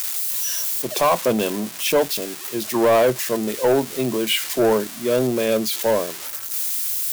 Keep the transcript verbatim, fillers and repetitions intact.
The toponym Chilton is derived from the Old English for young man's farm.